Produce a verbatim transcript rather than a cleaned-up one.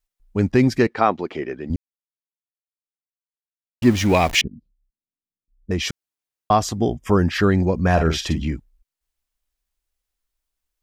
when things get complicated and gives you options, they should be possible for ensuring what matters to you.